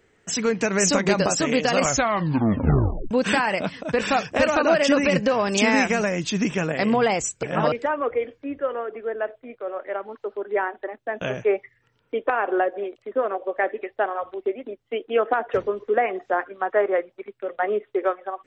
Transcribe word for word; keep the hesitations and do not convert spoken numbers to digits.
Intervento subito, a gamba tesa. Subito Alessandro buttare per, fa- per no, favore no, lo dica, perdoni ci eh. dica lei ci dica lei è molesto eh. Ma diciamo che il titolo di quell'articolo era molto fuorviante, nel senso eh. che si parla di ci sono avvocati che stanno abusi edilizi. Io faccio consulenza in materia di diritto urbanistico, mi sono